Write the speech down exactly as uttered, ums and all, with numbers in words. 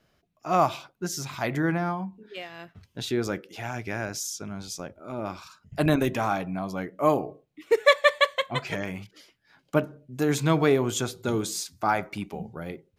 oh, this is Hydra now? Yeah. And she was like, yeah, I guess. And I was just like, ugh. And then they died. And I was like, oh, okay. But there's no way it was just those five people, right?